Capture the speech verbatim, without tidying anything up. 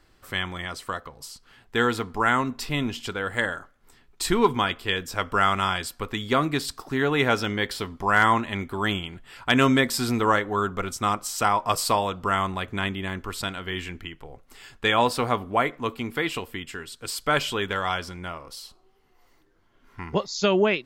family has freckles. There is a brown tinge to their hair. Two of my kids have brown eyes, but the youngest clearly has a mix of brown and green. I know mix isn't the right word, but it's not sol- a solid brown like ninety-nine percent of Asian people. They also have white-looking facial features, especially their eyes and nose. Hmm. Well, so wait,